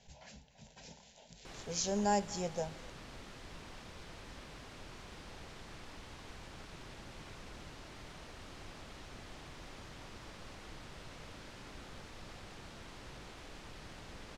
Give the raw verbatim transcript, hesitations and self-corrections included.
жена деда.